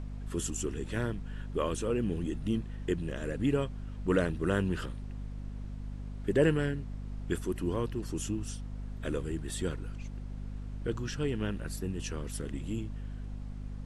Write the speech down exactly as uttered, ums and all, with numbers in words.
فصوص الحکم و آثار محی الدین ابن عربی را بلند بلند می‌خواند. پدر من به فتوحات و فصوص علاقه بسیار داشت و گوشهای من از سن چهار سالگی